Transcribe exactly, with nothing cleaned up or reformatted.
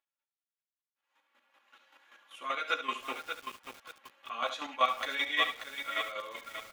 स्वागत है दोस्तों। आज हम बात करेंगे